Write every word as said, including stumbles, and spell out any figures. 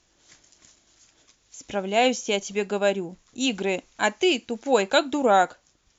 справляюсь я тебе говорю игры а ты тупой как дурак